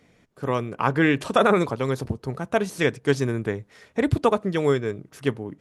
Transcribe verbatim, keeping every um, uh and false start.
그런 악을 처단하는 과정에서 보통 카타르시스가 느껴지는데 해리포터 같은 경우에는 그게 뭐